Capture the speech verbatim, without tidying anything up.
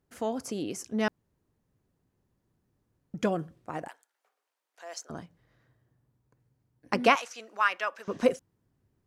forties. Now, done by then, personally. I get if you, why don't people put